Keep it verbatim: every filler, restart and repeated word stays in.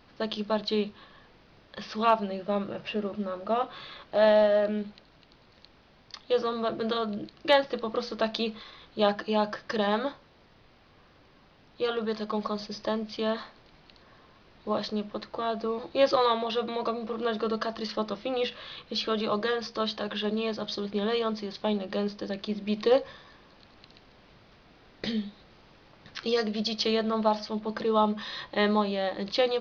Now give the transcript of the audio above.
z takich bardziej sławnych Wam przyrównam go. Jest on będą gęsty, po prostu taki jak, jak krem. Ja lubię taką konsystencję właśnie podkładu. Jest ono, może mogłabym porównać go do Catrice Photo Finish, jeśli chodzi o gęstość, także nie jest absolutnie lejący, jest fajny, gęsty, taki zbity. I jak widzicie, jedną warstwą pokryłam moje cienie